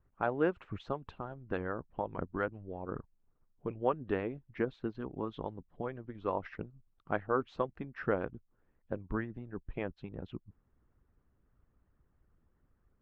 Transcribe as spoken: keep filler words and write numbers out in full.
I lived for some time there upon my bread and water, when one day, just as it was on the point of exhaustion, I heard something tread, and breathing or panting as it